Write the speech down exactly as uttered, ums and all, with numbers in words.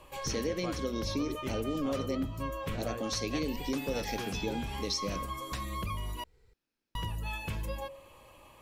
se debe introducir algún orden para conseguir el tiempo de ejecución deseado.